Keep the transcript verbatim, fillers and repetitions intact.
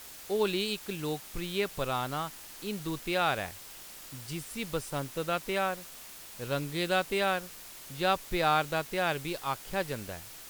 होली इक लोकप्रिय पराना हिंदू तेहार ऐ जिस्सी बसंत दा तेहार, रंगें दा तेहार जां प्यार दा तेहार बी आखेआ जंदा ऐ।